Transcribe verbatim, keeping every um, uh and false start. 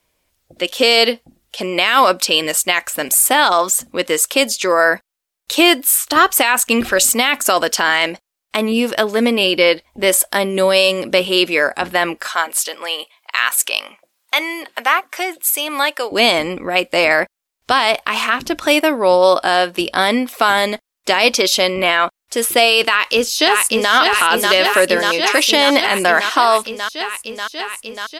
The kid can now obtain the snacks themselves with his kids drawer. Kid stops asking for snacks all the time, and you've eliminated this annoying behavior of them constantly asking. And that could seem like a win right there, but I have to play the role of the unfun dietitian now to say that it's just that not just positive not, for their nutrition and their health.